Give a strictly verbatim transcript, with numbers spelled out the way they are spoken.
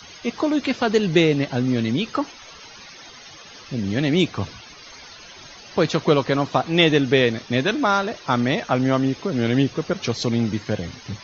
E colui che fa del bene al mio nemico? È il mio nemico. Poi c'è quello che non fa né del bene né del male a me, al mio amico e al mio nemico, e perciò sono indifferenti.